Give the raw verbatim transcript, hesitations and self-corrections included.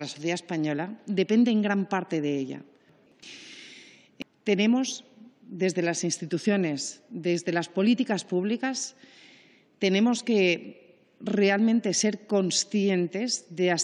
La sociedad española depende en gran parte de ella. Tenemos, desde las instituciones, desde las políticas públicas, tenemos que realmente ser conscientes de hasta